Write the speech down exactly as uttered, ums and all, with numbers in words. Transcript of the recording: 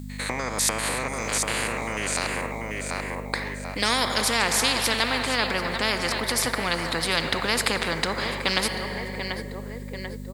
No, o sea, sí, solamente la pregunta es, ¿escuchaste como la situación? ¿Tú crees que de pronto, que no